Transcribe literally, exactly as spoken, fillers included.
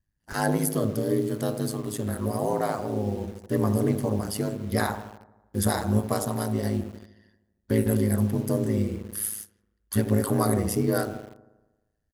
Ah, listo, entonces yo trato de solucionarlo ahora o te mando la información, ya. O sea, no pasa más de ahí. Pero llegar a un punto donde se pone como agresiva,